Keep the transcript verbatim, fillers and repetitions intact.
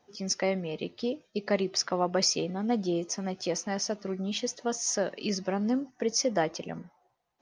Латинской Америки и Карибского бассейна надеется на тесное сотрудничество с избранным Председателем.